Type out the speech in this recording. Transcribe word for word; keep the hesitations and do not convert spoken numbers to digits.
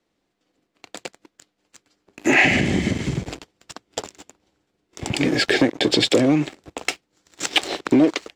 Get this connector to stay on. Nope,